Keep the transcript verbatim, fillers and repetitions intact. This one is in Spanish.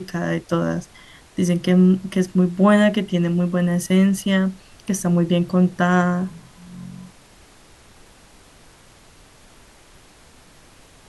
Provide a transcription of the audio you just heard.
de todas. Dicen que, que es muy buena, que tiene muy buena esencia, que está muy bien contada.